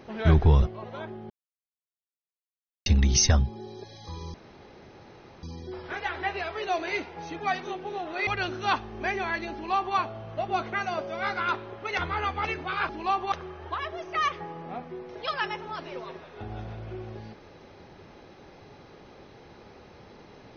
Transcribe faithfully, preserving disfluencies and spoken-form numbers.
如果行李箱。俺家开店味道美，去过以后不够味，保证喝。买小二斤苏老婆，老婆看到小嘎嘎，回家马上把你夸。苏老婆，我还不下啊！又来买什么对着我？